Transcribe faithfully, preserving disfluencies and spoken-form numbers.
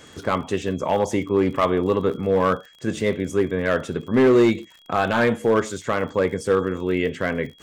competitions almost equally, probably a little bit more to the Champions League than they are to the Premier League. Uh, Nottingham Forest is trying to play conservatively and trying to